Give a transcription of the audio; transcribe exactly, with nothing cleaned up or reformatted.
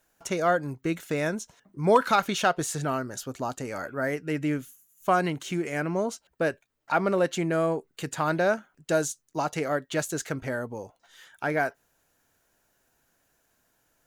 Latte art and big fans. More Coffee Shop is synonymous with latte art, right? They do fun and cute animals, but I'm going to let you know Kitanda does latte art just as comparable. I got